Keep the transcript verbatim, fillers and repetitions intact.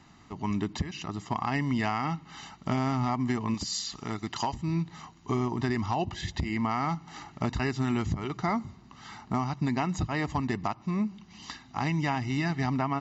Runde Tisch. Also vor einem Jahr äh, haben wir uns äh, getroffen äh, unter dem Hauptthema äh, traditionelle Völker. Wir hatten eine ganze Reihe von Debatten. Ein Jahr her, wir haben damals